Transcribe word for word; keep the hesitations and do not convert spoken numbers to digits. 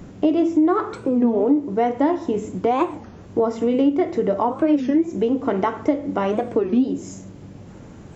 It is not known whether his death was related to the operations being conducted by the police.